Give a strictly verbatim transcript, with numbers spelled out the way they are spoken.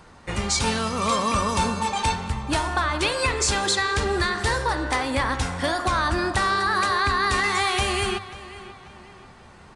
绣要把鸳鸯绣上那合欢带呀，合欢带。